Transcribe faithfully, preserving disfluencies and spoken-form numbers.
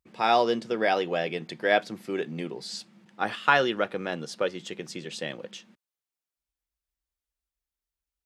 piled into the rally wagon to grab some food at Noodles. I highly recommend the spicy chicken Caesar sandwich.